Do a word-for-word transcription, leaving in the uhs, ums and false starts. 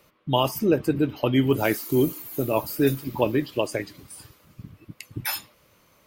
Marcel attended Hollywood High School and Occidental College, Los Angeles.